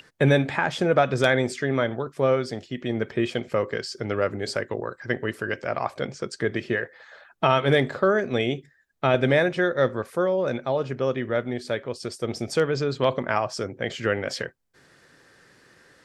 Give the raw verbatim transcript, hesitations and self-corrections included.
And then passionate about designing streamlined workflows and keeping the patient focus in the revenue cycle work. I think we forget that often, so it's good to hear. Um, and then currently, uh, the manager of referral and eligibility revenue cycle systems and services. Welcome, Allison. Thanks for joining us here.